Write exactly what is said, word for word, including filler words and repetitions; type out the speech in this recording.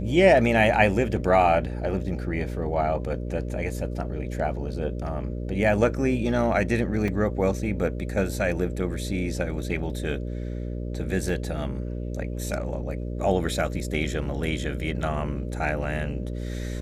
Yeah, I mean, I, I lived abroad. I lived in Korea for a while, but that I guess that's not really travel, is it? Um, but yeah, luckily, you know, I didn't really grow up wealthy, but because I lived overseas, I was able to to visit um, like like all over Southeast Asia, Malaysia, Vietnam, Thailand,